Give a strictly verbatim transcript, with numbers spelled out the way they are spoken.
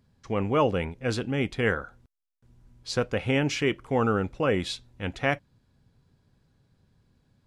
when welding, as it may tear. Set the hand-shaped corner in place and tack